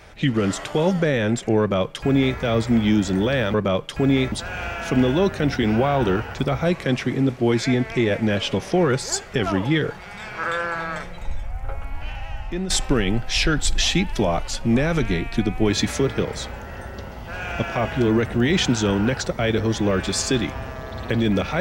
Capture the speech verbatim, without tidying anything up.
He runs twelve bands, or about twenty-eight thousand ewes and lamb, or about twenty-eight, from the low country in Wilder to the high country in the Boise and Payette National Forests every year. In the spring, Schertz sheep flocks navigate through the Boise foothills, a popular recreation zone next to Idaho's largest city. And in the high